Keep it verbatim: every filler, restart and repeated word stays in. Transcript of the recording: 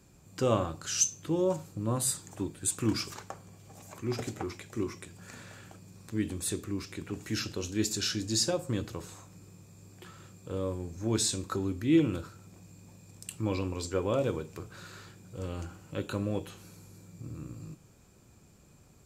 Так, что у нас тут из плюшек? Плюшки, плюшки, плюшки. Видим все плюшки. Тут пишут аж двести шестьдесят метров. восемь колыбельных. Можем разговаривать. Экомод